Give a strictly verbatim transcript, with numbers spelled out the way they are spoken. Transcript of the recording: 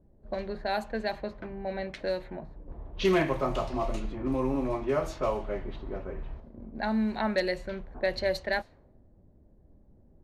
condusă astăzi a fost un moment frumos. Ce e mai important acum pentru tine? Numărul unu mondial sau că ai câștigat aici? Am, ambele sunt pe aceeași treaptă.